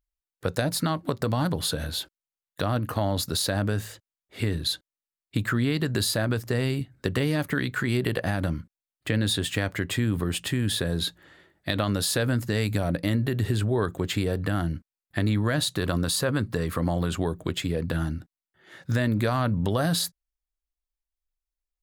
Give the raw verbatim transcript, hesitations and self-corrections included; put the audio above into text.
But that's not what the Bible says. God calls the Sabbath His. He created the Sabbath day the day after He created Adam. Genesis chapter two, verse two says, "And on the seventh day God ended His work which He had done, and He rested on the seventh day from all His work which He had done. Then God blessed